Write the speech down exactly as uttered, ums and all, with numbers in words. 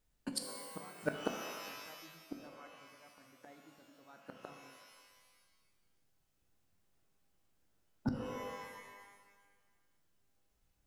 रखता हूँ, ऐसा भी हूँ, पूजा पाठ वगैरह पंडिताई भी कभी कभार करता हूँ।